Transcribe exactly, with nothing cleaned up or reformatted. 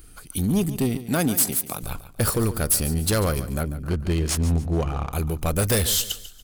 i nigdy na nic nie wpada. Echolokacja nie działa jednak, gdy jest mgła albo pada deszcz.